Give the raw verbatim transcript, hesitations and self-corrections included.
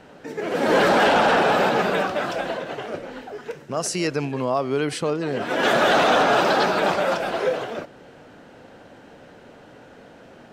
Nasıl yedin bunu abi? Böyle bir şey olabilir mi?